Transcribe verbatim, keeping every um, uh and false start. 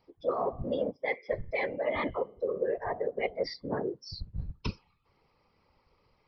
job means that September and October are the wettest months.